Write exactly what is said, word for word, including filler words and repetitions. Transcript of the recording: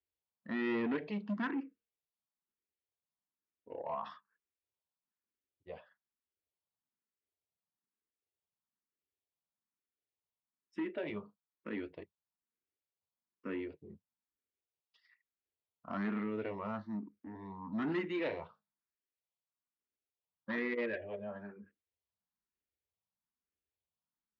Eh, ¿no es Katy Perry? Oh, ya. Sí, está vivo. Está vivo, está vivo. Está vivo, está vivo. A ver, otra más. Mm, no es Lady Gaga. Era, bueno, bueno.